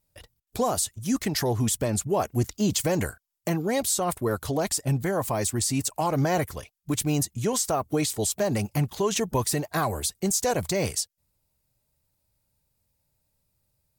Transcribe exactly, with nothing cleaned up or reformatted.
Plus, you control who spends what with each vendor. And Ramp software collects and verifies receipts automatically, which means you'll stop wasteful spending and close your books in hours instead of days.